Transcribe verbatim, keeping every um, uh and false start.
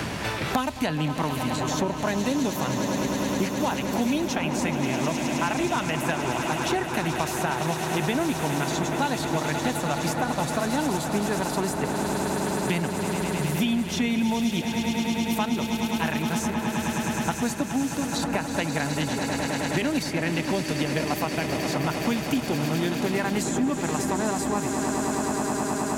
Parte all'improvviso, sorprendendo Fannulloni, il quale comincia a inseguirlo, arriva a mezza ruota, cerca di passarlo e Benoni con una tale scorrettezza da pistardo australiano lo spinge verso le stelle. Benoni vince il mondiale. Fannulloni arriva secondo. A questo punto scatta il grande giro. Benoni si rende conto di averla fatta grossa, ma quel titolo non glielo toglierà nessuno per la storia della sua vita.